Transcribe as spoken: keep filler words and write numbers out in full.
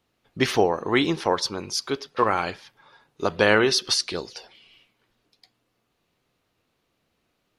Before reinforcements could arrive, Laberius was killed.